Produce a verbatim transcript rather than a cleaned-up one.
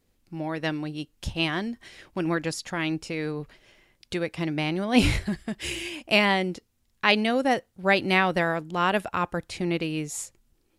more than we can when we're just trying to do it kind of manually. And I know that right now there are a lot of opportunities